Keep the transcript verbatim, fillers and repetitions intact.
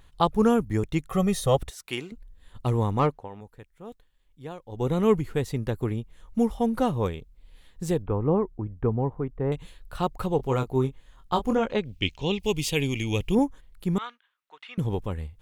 আপোনাৰ ব্যতিক্ৰমী soft skill আৰু আমাৰ কৰ্মক্ষেত্ৰত ইয়াৰ অৱদানৰ বিষয়ে চিন্তা কৰি মোৰ শংকা হয় যে দলৰ উদ্যমৰ সৈতে খাপ খাব পৰাকৈ আপোনাৰ এক বিকল্প বিচাৰি উলিওৱাটো কিমান কঠিন হ'ব পাৰে।